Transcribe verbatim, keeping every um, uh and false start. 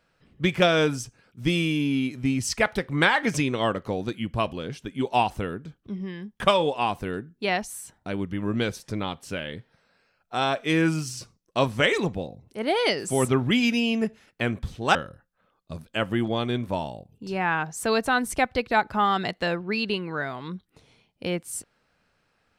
because the the Skeptic Magazine article that you published, that you authored, mm-hmm. co-authored, yes, I would be remiss to not say, uh, is available. It is. For the reading and pleasure of everyone involved. Yeah, so it's on skeptic dot com at the reading room. It's